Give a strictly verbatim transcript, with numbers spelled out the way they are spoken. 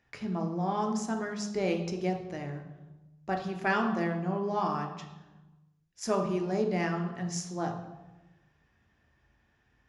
It took him a long summer's day to get there, but he found there no lodge, so he lay down and slept.